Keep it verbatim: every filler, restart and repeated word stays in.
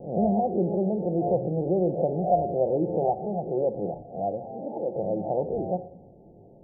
Menos mal que entró el médico y me dijo, señor Goebbels, permítame que revise la zona que voy a operar. Claro, no tengo que revisar operar.